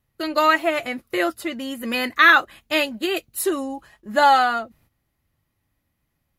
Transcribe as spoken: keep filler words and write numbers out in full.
You can go ahead and filter these men out and get to the